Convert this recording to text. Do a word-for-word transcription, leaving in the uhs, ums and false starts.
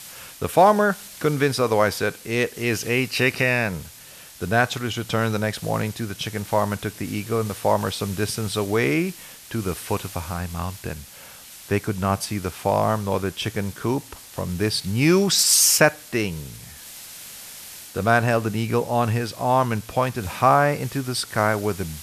The farmer, convinced otherwise, said, "It is a chicken." The naturalist returned the next morning to the chicken farm and took the eagle and the farmer some distance away to the foot of a high mountain. They could not see the farm nor the chicken coop from this new setting. The man held an eagle on his arm and pointed high into the sky where the